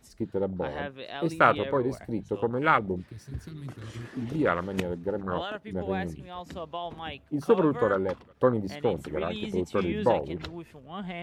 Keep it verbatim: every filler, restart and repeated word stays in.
scritta da Bono, è stato poi descritto come l'album che essenzialmente invia la maniera del Grammy Rock nel Regno Unito. Il suo produttore all'epoca, Tony Visconti, che era anche produttore di Bowie,